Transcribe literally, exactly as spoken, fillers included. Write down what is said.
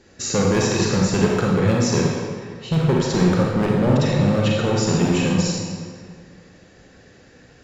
So this is considered comprehensive. He hopes to incorporate more technological solutions.